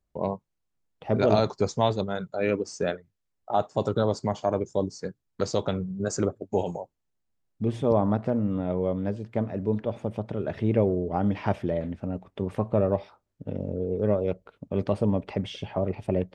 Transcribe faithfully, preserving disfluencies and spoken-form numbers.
اه. تحبه لا ولا؟ انا كنت بسمعه زمان ايوه، بس يعني قعدت فتره كده ما بسمعش عربي خالص يعني، بس هو كان الناس اللي بحبهم اه. بص هو عامة، هو منزل كام ألبوم تحفة الفترة الأخيرة وعامل حفلة يعني، فأنا كنت بفكر أروح. آه، إيه رأيك؟ ولا أنت أصلا ما بتحبش حوار الحفلات؟